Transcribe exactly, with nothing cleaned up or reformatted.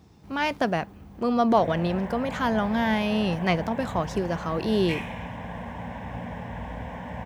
ไม่แต่แบบมึงมาบอกวันนี้มันก็ไม่ทันแล้วไงไหนจะต้องไปขอคิวจากเขาอีก